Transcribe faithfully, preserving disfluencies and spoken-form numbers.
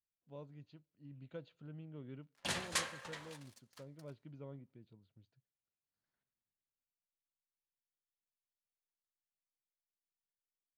vazgeçip birkaç flamingo görüp sonra tasarlı olmuştuk. Sanki başka bir zaman gitmeye çalışmıştık.